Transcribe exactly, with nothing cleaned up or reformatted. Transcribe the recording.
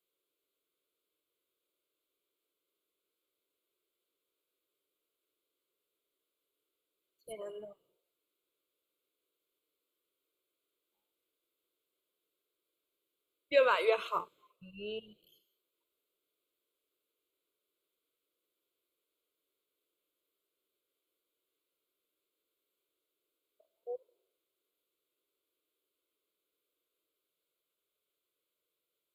天呐，越晚越好。嗯，